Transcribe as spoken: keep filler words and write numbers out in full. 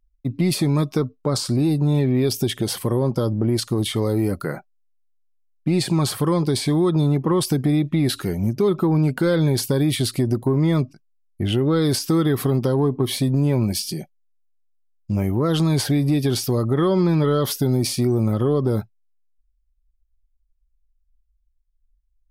и писем — это последняя весточка с фронта от близкого человека. Письма с фронта сегодня не просто переписка, не только уникальный исторический документ и живая история фронтовой повседневности, но и важное свидетельство огромной нравственной силы народа,